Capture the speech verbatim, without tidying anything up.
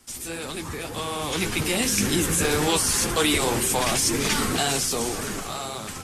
The Olympia, uh, Olympic Games, it uh, was Rio for us, uh, so